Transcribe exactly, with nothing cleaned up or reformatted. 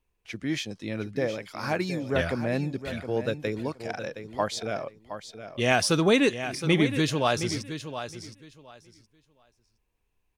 Attribution at the end of the day. Like, how do you recommend yeah. to people that they look at it and parse it out? Parse it out. Yeah. So the way to yeah, so maybe visualize this is visualize this is visualize this is